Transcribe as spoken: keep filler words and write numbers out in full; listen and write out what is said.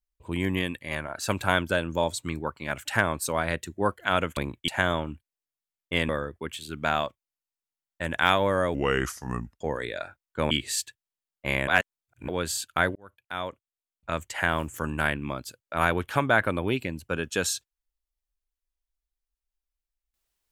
union, and uh, sometimes that involves me working out of town. So I had to work out of town in Berg, which is about an hour away from Emporia, going east. And I was I worked out of town for nine months. I would come back on the weekends, but it just